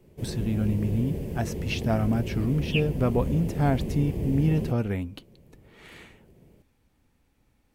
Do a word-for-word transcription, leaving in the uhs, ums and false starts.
موسیقی ایرانی میری از پیش درآمد شروع میشه و با این ترتیب میره تا رنگ.